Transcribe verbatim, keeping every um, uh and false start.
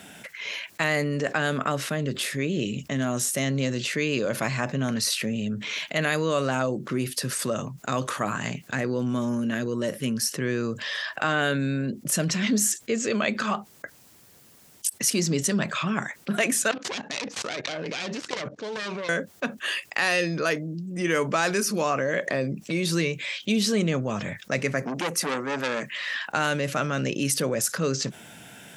And um, I'll find a tree and I'll stand near the tree, or if I happen on a stream, and I will allow grief to flow. I'll cry. I will moan. I will let things through. Um, sometimes it's in my car. Excuse me, it's in my car. Like sometimes, like I, like, I just gotta pull over and like, you know, buy this water, and usually, usually near water. Like if I can get to a river, um, if I'm on the East or West Coast,